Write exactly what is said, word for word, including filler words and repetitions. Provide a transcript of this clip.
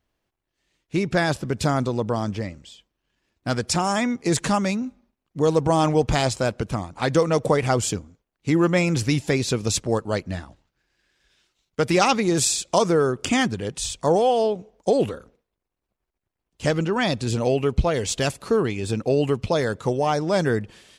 He passed the baton to LeBron James. Now, the time is coming where LeBron will pass that baton. I don't know quite how soon. He remains the face of the sport right now. But the obvious other candidates are all older. Kevin Durant is an older player. Steph Curry is an older player. Kawhi Leonard